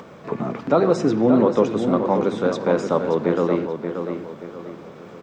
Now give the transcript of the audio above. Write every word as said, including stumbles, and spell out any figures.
Da li vas je zbunilo to što su na kongresu S P S-a aplaudirali